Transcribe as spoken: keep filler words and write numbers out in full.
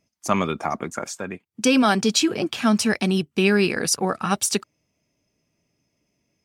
some of the topics I study. Damon, did you encounter any barriers or obstacles